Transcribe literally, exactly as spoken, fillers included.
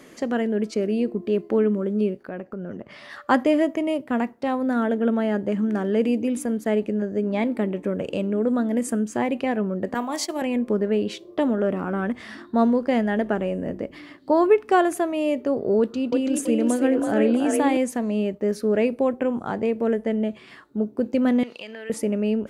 പറയുന്ന ഒരു ചെറിയ കുട്ടി എപ്പോഴും ഒളിഞ്ഞു കിടക്കുന്നുണ്ട്. അദ്ദേഹത്തിന് കണക്റ്റ് ആവുന്ന ആളുകളുമായി അദ്ദേഹം നല്ല രീതിയിൽ സംസാരിക്കുന്നത് ഞാൻ കണ്ടിട്ടുണ്ട്. എന്നോടും അങ്ങനെ സംസാരിക്കാറുമുണ്ട്. തമാശ പറയാൻ പൊതുവെ ഇഷ്ടമുള്ള ഒരാളാണ് മമ്മൂക്ക എന്നാണ് പറയുന്നത്. കോവിഡ് കാല സമയത്ത് ഒ ടി ടിയിൽ സിനിമകൾ റിലീസായ സമയത്ത് സുറൈ പോട്ടറും അതേപോലെ തന്നെ മുക്കുത്തിമന്നൻ എന്നൊരു സിനിമയും